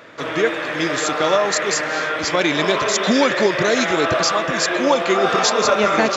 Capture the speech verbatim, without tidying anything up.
Бег, минус Соколаускас. Посмотри, Леметов, сколько он проигрывает. Ты посмотри, сколько ему пришлось отыграть.